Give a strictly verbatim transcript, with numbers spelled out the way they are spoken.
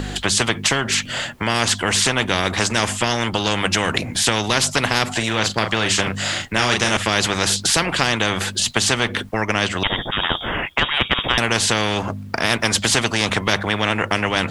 specific church, mosque, or synagogue has now fallen below majority. So less than half the U S population now identifies with a, some kind of specific organized religion. Canada, so and, and specifically in Quebec, and we went under underwent